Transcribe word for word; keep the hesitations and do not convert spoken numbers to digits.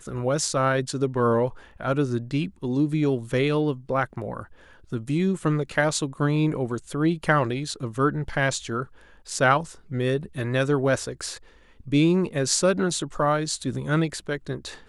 and west sides of the borough out of the deep alluvial vale of Blackmore. The view from the Castle Green over three counties of verdant pasture, South, Mid, and Nether Wessex, being as sudden a surprise to the unexpectant